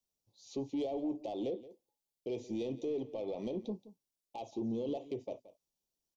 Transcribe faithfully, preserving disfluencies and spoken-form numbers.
Sufi Abu Taleb, presidente del Parlamento, asumió la jefatura.